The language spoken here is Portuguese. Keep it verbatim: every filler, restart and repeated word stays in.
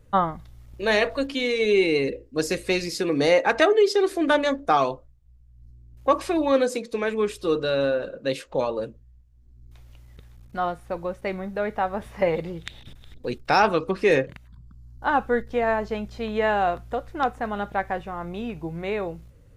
Ah, Na época que você fez o ensino médio, até no ensino fundamental, qual que foi o ano assim que tu mais gostou da, da escola? nossa, eu gostei muito da oitava série. Oitava? Por quê? Ah, porque a gente ia todo final de semana pra casa de um amigo meu.